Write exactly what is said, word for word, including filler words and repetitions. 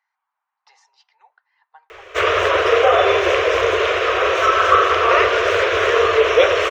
Das ist nicht genug. Man kann